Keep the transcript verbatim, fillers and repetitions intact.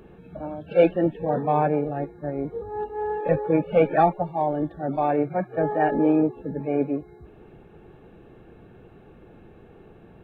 uh, take into our body, like say, if we take alcohol into our body, what does that mean to the baby?